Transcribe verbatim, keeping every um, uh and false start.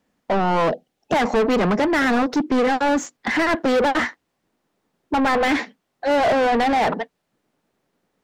โอ้แก่โควิดอะมันก็นานแล้วกี่ปีแล้วห้าปีป่ะประมาณไหมเออเออนั่นแหละ